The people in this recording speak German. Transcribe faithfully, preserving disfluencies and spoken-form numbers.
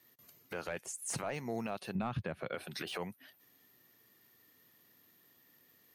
Bereits zwei Monate nach der Veröffentlichung